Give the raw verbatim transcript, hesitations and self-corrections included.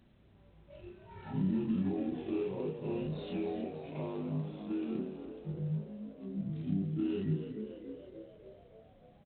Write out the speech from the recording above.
Nous devons faire attention à ces poubelles.